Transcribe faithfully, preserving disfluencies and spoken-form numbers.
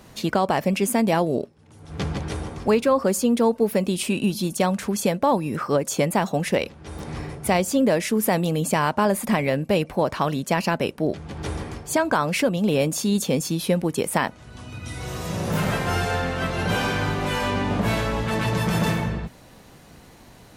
提高 百分之三点五。维州和新州部分地区预计将出现暴雨和潜在洪水。在新的疏散命令下，巴勒斯坦人被迫逃离加沙北部。香港社民联七一前夕宣布解散。